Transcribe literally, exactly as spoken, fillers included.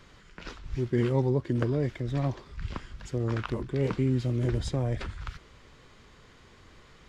We'll be overlooking the lake as well, so we've got great views on the other side.